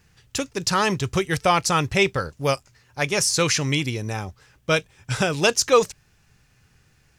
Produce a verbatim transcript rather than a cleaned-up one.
took the time to put your thoughts on paper. Well, I guess social media now. But uh, let's go through